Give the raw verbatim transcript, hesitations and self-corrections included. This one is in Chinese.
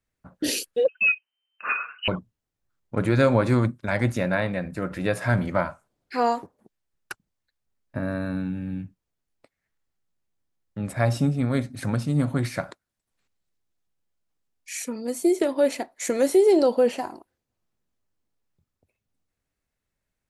我觉得我就来个简单一点的，就直接猜谜吧。好，嗯，你猜星星为什么星星会闪？什么星星会闪？什么星星都会闪了。